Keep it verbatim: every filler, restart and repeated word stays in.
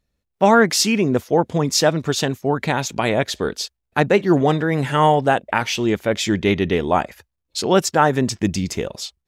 far exceeding the four point seven percent forecast by experts. I bet you're wondering how that actually affects your day-to-day life. So let's dive into the details.